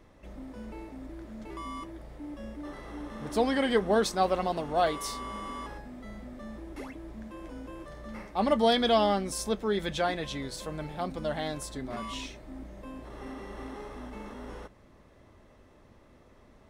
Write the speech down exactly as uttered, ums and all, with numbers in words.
It's only gonna get worse now that I'm on the right. I'm gonna blame it on slippery vagina juice from them humping their hands too much.